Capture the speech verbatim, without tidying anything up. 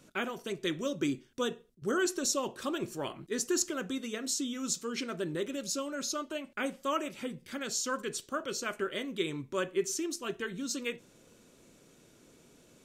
I don't think they will be, but where is this all coming from? Is this going to be the M C U's version of the Negative Zone or something? I thought it had kind of served its purpose after Endgame, but it seems like they're using it